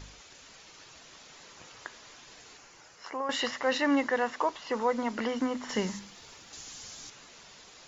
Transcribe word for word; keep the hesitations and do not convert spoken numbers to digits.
Слушай, скажи мне гороскоп сегодня, близнецы.